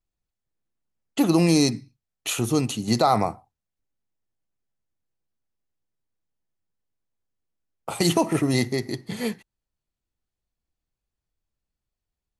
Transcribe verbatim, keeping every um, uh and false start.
这个东西尺寸体积大吗？又是比